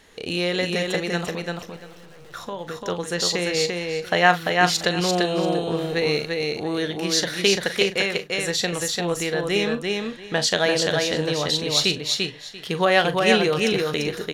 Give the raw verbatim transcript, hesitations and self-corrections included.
ילד תמיד אנחנו תמיד אנחנו חור בתור זה שחייו השתנו והוא הרגיש הכי את הכאב זה שנוספו עוד ילדים מאשר הילד השני או השלישי כי הוא היה רגיל להיות יחיד